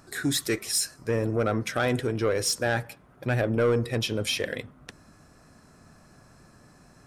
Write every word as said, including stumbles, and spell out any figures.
acoustics than when I'm trying to enjoy a snack and I have no intention of sharing.